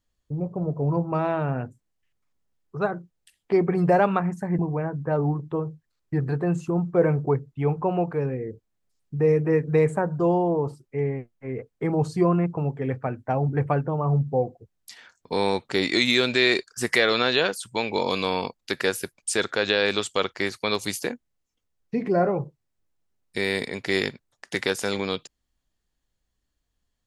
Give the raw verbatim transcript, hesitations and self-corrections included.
Fuimos como con unos más, o sea, que brindaran más esas muy buenas de adultos y de entretención, pero en cuestión como que de, de, de, de esas dos eh, eh, emociones como que les faltaba, un- les falta más un poco. Ok, ¿y dónde se quedaron allá, supongo, o no? ¿Te quedaste cerca ya de los parques cuando fuiste? Sí, claro. Eh, ¿en que te quedaste en algún hotel?